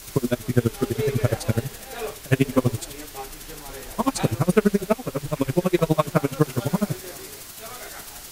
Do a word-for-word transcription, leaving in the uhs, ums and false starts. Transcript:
Put that together for the impact center. And he goes, awesome, how's everything going? I'm like, well, you know, a lot of time in terms of why.